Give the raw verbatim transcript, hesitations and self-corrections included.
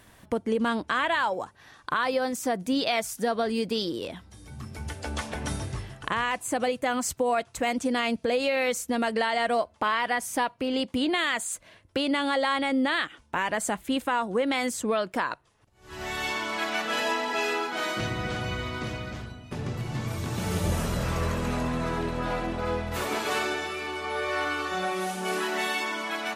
limang araw ayon sa D S W D. At sa balitang sport, twenty-nine players na maglalaro para sa Pilipinas pinangalanan na para sa FIFA Women's World Cup.